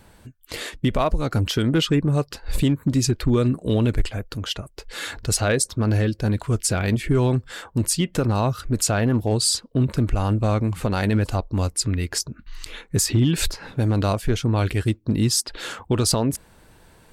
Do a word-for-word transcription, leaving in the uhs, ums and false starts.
Wie Barbara ganz schön beschrieben hat, finden diese Touren ohne Begleitung statt. Das heißt, man erhält eine kurze Einführung und zieht danach mit seinem Ross und dem Planwagen von einem Etappenort zum nächsten. Es hilft, wenn man dafür schon mal geritten ist oder sonst